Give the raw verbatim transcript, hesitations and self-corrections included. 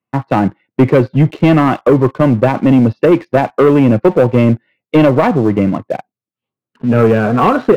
halftime, because you cannot overcome that many mistakes that early in a football game in a rivalry game like that. No, yeah. And honestly,